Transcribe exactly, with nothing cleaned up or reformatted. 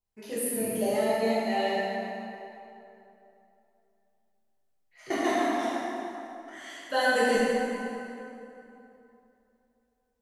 Kesinlikle yani e, ben de